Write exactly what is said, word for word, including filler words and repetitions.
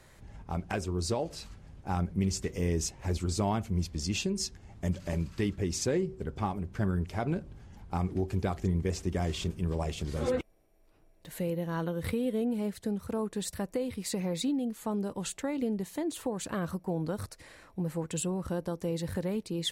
Um, as a result, um, Minister Ayres has resigned from his positions, and, and D P C, the Department of Premier and Cabinet, um, will conduct an investigation in relation to those. De federale regering heeft een grote strategische herziening van de Australian Defence Force aangekondigd om ervoor te zorgen dat deze gereed is